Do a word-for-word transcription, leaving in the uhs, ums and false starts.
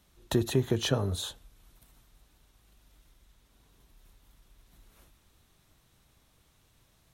They take a chance.